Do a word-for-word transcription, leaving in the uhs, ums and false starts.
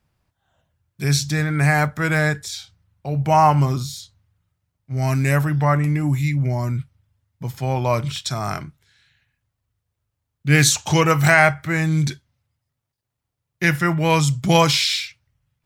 This didn't happen at Obama's one. Everybody knew he won before lunchtime. This could have happened if it was Bush